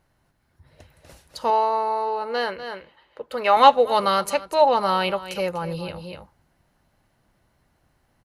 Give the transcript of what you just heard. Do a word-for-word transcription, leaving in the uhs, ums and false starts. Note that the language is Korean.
저는 보통 영화 보거나 책 보거나 이렇게 많이 해요.